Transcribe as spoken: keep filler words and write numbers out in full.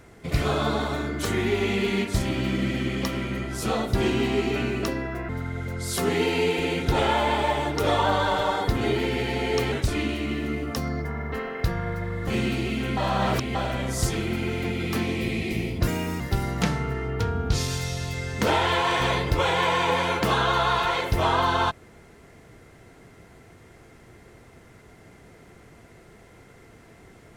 Entreaties of thee, sweet land of liberty, thee I see. Land where my father